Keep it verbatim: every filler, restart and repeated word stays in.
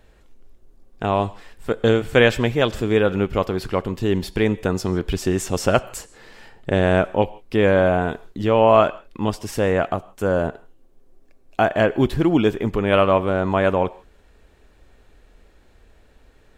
Ja, för, för er som är helt förvirrade, nu pratar vi såklart om teamsprinten som vi precis har sett. Eh, och eh, jag måste säga att eh, är otroligt imponerad av eh, Maja Dahl.